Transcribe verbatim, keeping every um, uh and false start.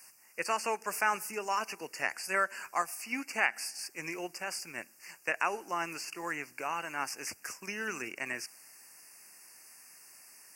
It's also a profound theological text. There are few texts in the Old Testament that outline the story of God and us as clearly and as